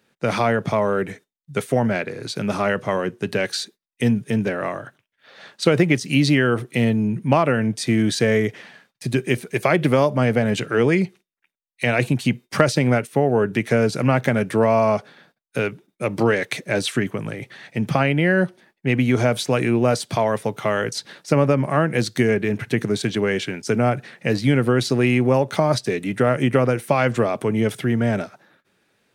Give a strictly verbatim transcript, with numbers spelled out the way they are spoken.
the higher powered the format is and the higher powered the decks in, in there are. So I think it's easier in Modern to say, to do, if, if I develop my advantage early and I can keep pressing that forward because I'm not going to draw a, a brick as frequently. In Pioneer, maybe you have slightly less powerful cards. Some of them aren't as good in particular situations. They're not as universally well costed. You draw you draw that five drop when you have three mana.